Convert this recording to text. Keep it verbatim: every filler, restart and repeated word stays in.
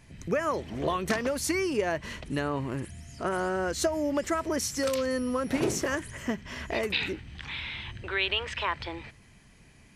Well, long time no see. Uh, no. Uh, so Metropolis still in one piece, huh? uh, Greetings, Captain.